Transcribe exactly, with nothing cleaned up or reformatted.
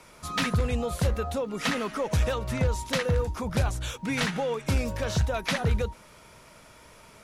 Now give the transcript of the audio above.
スピードに乗せて飛ぶ火の粉 エルティーエス ステレオ焦がす B ボーイ引火した明かりが